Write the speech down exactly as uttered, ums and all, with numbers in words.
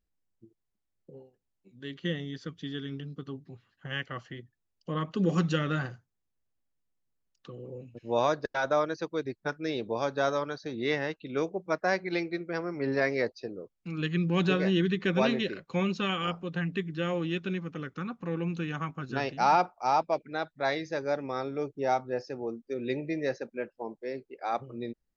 तो देखिए ये सब चीजें लिंक्डइन पे तो हैं काफी, और अब तो बहुत ज्यादा है। तो बहुत ज्यादा होने से कोई दिक्कत नहीं है, बहुत ज्यादा होने से ये है कि लोगों को पता है कि लिंक्डइन पे हमें मिल जाएंगे अच्छे लोग। लेकिन बहुत ठीक ज्यादा है, ये भी दिक्कत है ना कि क्वालिटी। कौन सा हाँ, आप ऑथेंटिक जाओ, ये तो नहीं पता लगता ना, प्रॉब्लम तो यहाँ फंस नहीं, जाती है। आप आप अपना प्राइस अगर मान लो कि आप जैसे बोलते हो लिंक्डइन जैसे प्लेटफॉर्म पे कि आप हम्म।